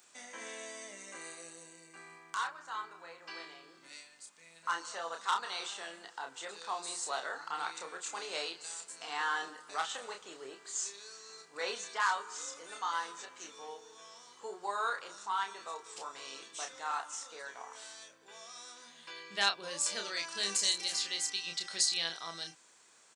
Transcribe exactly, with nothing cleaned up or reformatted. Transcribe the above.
I was on the way to winning until the combination of Jim Comey's letter on October twenty-eighth and Russian WikiLeaks raised doubts in the minds of people who were inclined to vote for me but got scared off. That was Hillary Clinton yesterday speaking to Christiane Amanpour.